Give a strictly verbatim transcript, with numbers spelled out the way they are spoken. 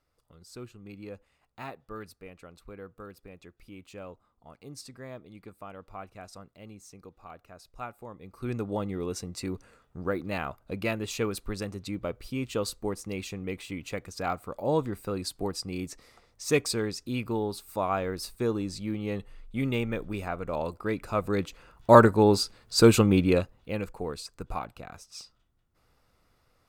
on social media, at Birds Banter on Twitter, Birds Banter P H L on Instagram, and you can find our podcast on any single podcast platform, including the one you're listening to right now. Again, this show is presented to you by P H L Sports Nation. Make sure you check us out for all of your Philly sports needs. Sixers, Eagles, Flyers, Phillies, Union, you name it, we have it all. Great coverage, articles, social media, and of course, the podcasts.